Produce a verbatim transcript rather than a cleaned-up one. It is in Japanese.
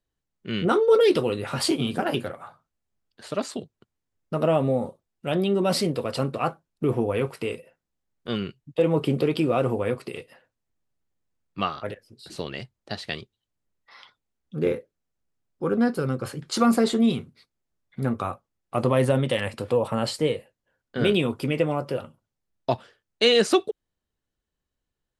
うん。なんもないところで走りに行かないから。そりゃそう。だからもう、ランニングマシンとかちゃんとある方が良くて、うん。筋トレも筋トレ器具ある方が良くて、まあ、ありやすいし。そうね。確かに。で、俺のやつはなんかさ一番最初に、なんか、アドバイザーみたいな人と話して、うん。メニューを決めてもらってたの。あ、えー、そこ